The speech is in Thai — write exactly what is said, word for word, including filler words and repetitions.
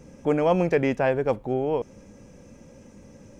กูนึกว่ามึงจะดีใจไปกับกู